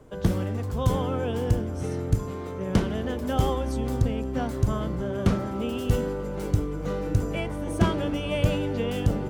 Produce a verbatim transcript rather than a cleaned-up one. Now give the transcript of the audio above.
Joining the chorus, they're running a note to make the harmony. It's the song of the angels,